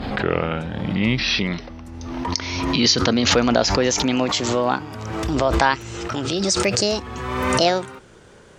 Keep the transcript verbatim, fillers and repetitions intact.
Enfim. Isso também foi uma das coisas que me motivou a voltar com vídeos, porque eu